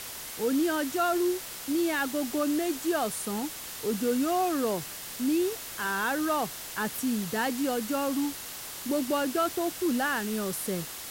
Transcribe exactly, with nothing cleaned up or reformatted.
Òní Ọjọ́rú ní agogo méjì ọ̀sán, òjò yóò rọ̀ ní àárọ̀ àti ìdájí Ọjọ́rú, gbogbo ọjọ́ tó kù láàrin ọ̀sẹ̀.